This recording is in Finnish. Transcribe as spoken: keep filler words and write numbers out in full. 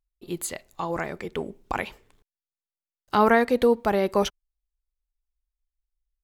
itse Aurajoki-tuuppari. Aurajoki-tuuppari ei koskaan